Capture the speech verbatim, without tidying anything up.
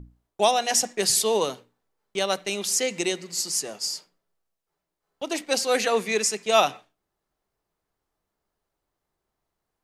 cola nessa pessoa e ela tem o segredo do sucesso. Quantas pessoas já ouviram isso aqui, ó?